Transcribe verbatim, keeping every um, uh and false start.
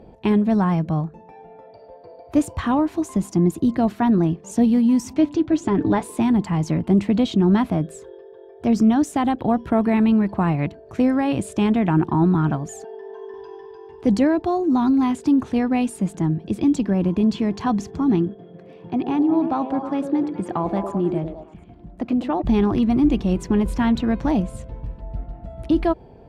and reliable. This powerful system is eco-friendly, so you'll use fifty percent less sanitizer than traditional methods. There's no setup or programming required. ClearRay is standard on all models. The durable, long-lasting ClearRay system is integrated into your tub's plumbing. An annual bulb replacement is all that's needed. The control panel even indicates when it's time to replace. Eco